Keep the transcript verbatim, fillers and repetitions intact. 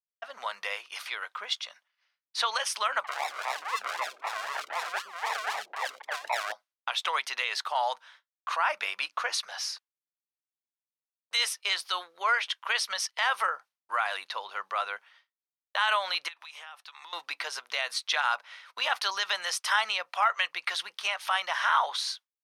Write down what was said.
heaven one day if you're a Christian. So let's learn about Our story today is called Crybaby Christmas. This is the worst Christmas ever, Riley told her brother. Not only did we have to move because of Dad's job, we have to live in this tiny apartment because we can't find a house.